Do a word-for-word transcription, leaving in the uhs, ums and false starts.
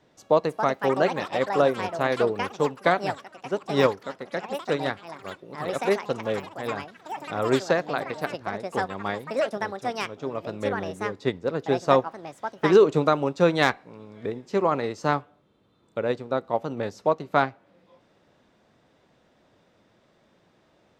Spotify Connect này, AirPlay này, Tidal này, Chromecast này, rất nhiều các cái cách thức chơi nhạc và cũng có thể update phần mềm hay là à, reset lại cái trạng thái của nhà máy. Ví dụ chúng ta muốn chơi nhạc, nói chung là phần mềm này điều chỉnh rất là chuyên sâu. Thì ví dụ chúng ta muốn chơi nhạc đến chiếc loa này thì sao? Ở đây chúng ta có phần mềm Spotify.